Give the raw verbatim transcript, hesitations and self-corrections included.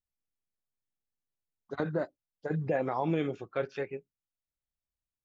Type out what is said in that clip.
تصدق تصدق انا عمري ما فكرت فيها كده.